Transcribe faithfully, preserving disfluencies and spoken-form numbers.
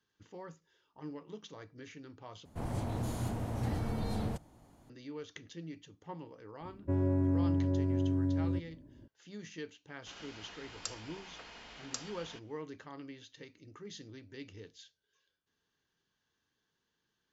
Fourth, on what looks like Mission Impossible. The U S continued to pummel Iran. Iran continues to retaliate. Few ships pass through the Strait of Hormuz, and the U S and world economies take increasingly big hits.